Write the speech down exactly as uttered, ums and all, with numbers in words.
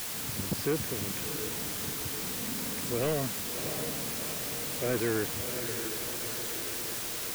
Consistent. Well, either